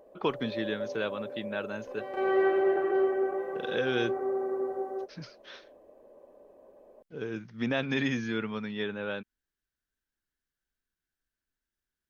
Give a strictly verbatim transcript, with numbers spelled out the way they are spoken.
korkunç geliyor mesela bana filmlerdense. Evet. Evet, Binenleri izliyorum onun yerine ben.